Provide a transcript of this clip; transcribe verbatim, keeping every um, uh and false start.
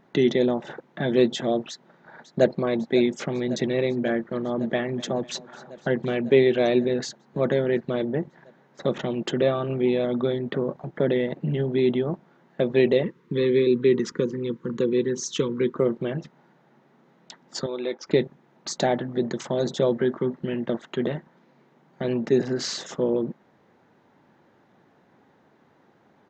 detail of average jobs that might be from engineering background or bank jobs, or it might be railways, whatever it might be. So from today on we are going to upload a new video every day where we will be discussing about the various job recruitment. So let's get started with the first job recruitment of today, and this is for